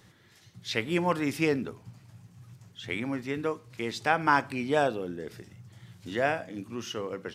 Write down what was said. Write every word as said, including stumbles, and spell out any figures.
Seguimos diciendo, seguimos diciendo que está maquillado el déficit. Ya incluso el presidente